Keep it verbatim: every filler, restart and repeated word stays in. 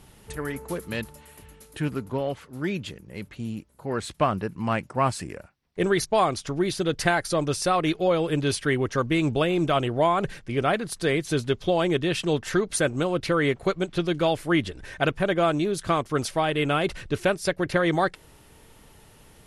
military equipment to the Gulf region. A P correspondent Mike Gracia. In response to recent attacks on the Saudi oil industry, which are being blamed on Iran, the United States is deploying additional troops and military equipment to the Gulf region. At a Pentagon news conference Friday night, Defense Secretary Mark